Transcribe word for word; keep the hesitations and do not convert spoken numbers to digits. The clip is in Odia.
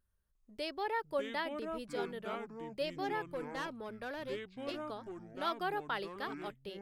ଦେବରାକୋଣ୍ଡା ଡିଭିଜନର ଦେବରାକୋଣ୍ଡା ମଣ୍ଡଳରେ ଏକ ନଗରପାଳିକା ଅଟେ ।